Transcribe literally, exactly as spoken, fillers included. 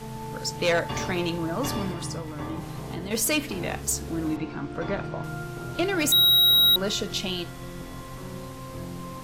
First, there are training wheels when we're still learning, and there's safety nets when we become forgetful. In a recent militia chain